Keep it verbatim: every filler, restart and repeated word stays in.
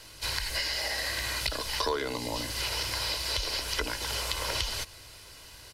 I'll call you in the morning. Good night.